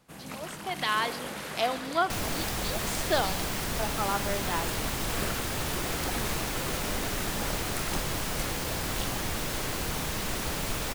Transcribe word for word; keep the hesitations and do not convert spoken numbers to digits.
de hospedagem é uma função, para falar a verdade.